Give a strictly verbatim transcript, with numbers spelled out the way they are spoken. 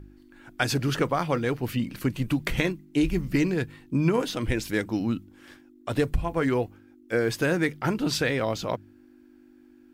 Altså, du skal bare holde lav profil, fordi du kan ikke vinde noget som helst ved at gå ud. Og der popper jo øh, stadigvæk andre sager også op.